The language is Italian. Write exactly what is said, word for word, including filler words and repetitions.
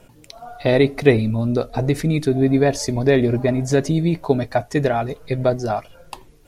Eric Raymond ha definito i due diversi modelli organizzativi come "cattedrale" e "bazar".